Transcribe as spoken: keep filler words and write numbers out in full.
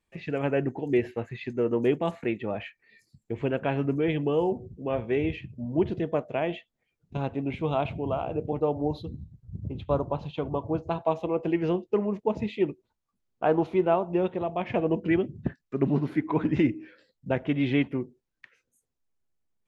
assisti, na verdade, do começo, eu assisti do, do meio pra frente, eu acho. Eu fui na casa do meu irmão uma vez, muito tempo atrás, tava tendo um churrasco lá, depois do almoço, a gente parou pra assistir alguma coisa, tava passando na televisão, todo mundo ficou assistindo. Aí no final deu aquela baixada no clima, todo mundo ficou ali daquele jeito